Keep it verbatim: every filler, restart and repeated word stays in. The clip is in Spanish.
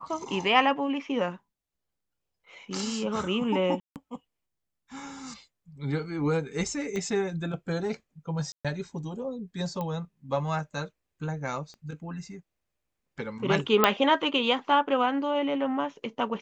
y vea la publicidad. Sí, es horrible. Yo, bueno, ese, ese de los peores como escenarios futuros, pienso, bueno, vamos a estar plagados de publicidad. Pero, Pero es que imagínate que ya estaba probando el Elon Musk esta cuestión